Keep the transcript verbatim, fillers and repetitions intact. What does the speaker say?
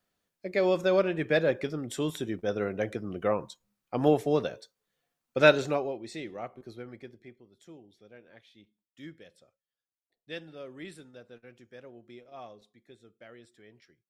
Okay, well, if they want to do better, give them the tools to do better and don't give them the grant. I'm all for that. But that is not what we see, right? Because when we give the people the tools, they don't actually do better. Then the reason that they don't do better will be, oh, it's because of barriers to entry.